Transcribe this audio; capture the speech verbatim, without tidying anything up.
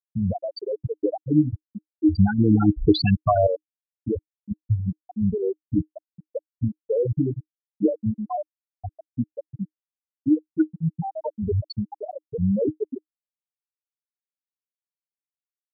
It's ninety-ninth percentile.